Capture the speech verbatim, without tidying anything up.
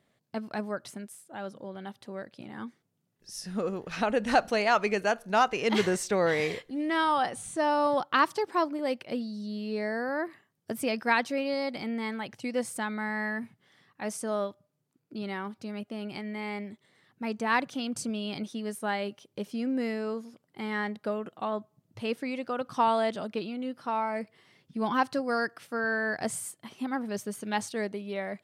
I've, I've worked since I was old enough to work, you know. So how did that play out? Because that's not the end of the story. No. So after probably like a year, let's see, I graduated, and then like through the summer, I was still, you know, doing my thing. And then my dad came to me and he was like, if you move and go, to, I'll pay for you to go to college. I'll get you a new car. You won't have to work for a, I can't remember if it was the semester or the year.